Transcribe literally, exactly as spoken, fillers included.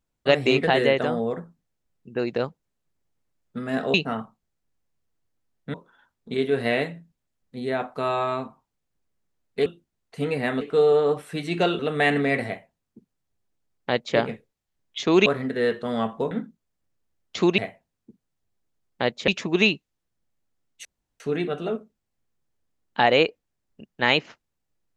मैं अगर हिंट देखा दे जाए देता तो। हूँ और। दो ही दो। मैं और हाँ। हम्म, ये जो है, ये आपका एक थिंग है, मतलब फिजिकल, मतलब मैन मेड है। अच्छा। ठीक है। छुरी। और हिंट दे देता हूँ आपको। हम्म, छुरी। है। अच्छा छुरी। छुरी मतलब? अरे नाइफ।